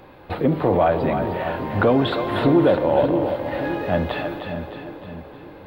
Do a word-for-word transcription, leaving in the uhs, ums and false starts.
Improvising goes through that all and